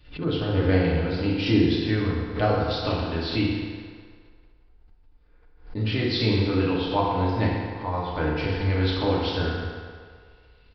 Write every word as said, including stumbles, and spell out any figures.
He was rather vain of his neat shoes, too, and doubtless thought of his feet. And she had seen the little spot on his neck caused by the chafing of his collar stone.